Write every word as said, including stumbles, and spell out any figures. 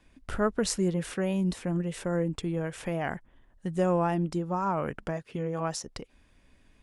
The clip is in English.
purposely refrained from referring to your affair, though I am devoured by curiosity.